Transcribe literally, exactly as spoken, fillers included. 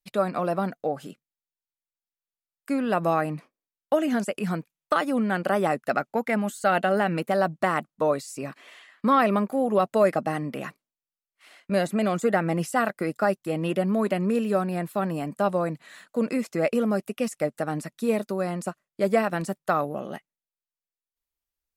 vihdoin olevan ohi. Kyllä vain. Olihan se ihan tajunnan räjäyttävä kokemus saada lämmitellä Bad Boysia, maailman kuulua poikabändiä. Myös minun sydämeni särkyi kaikkien niiden muiden miljoonien fanien tavoin, kun yhtye ilmoitti keskeyttävänsä kiertueensa ja jäävänsä tauolle.